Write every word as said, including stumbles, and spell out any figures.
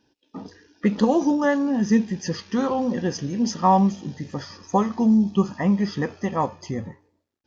Bedrohungen sind die Zerstörung ihres Lebensraums und die Verfolgung durch eingeschleppte Raubtiere.